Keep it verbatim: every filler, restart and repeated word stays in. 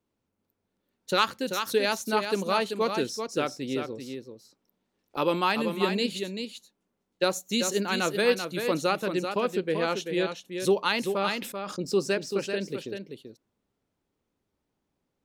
Trachtet, Trachtet zuerst nach dem Reich, nach dem Gottes, Reich Gottes, sagte Jesus. Sagte Jesus. Aber meinen, Aber meinen wir, nicht, wir nicht, dass dies dass in einer dies Welt, in einer die von Satan, dem Teufel, beherrscht wird, so einfach, so einfach und so selbstverständlich, und so selbstverständlich ist. ist.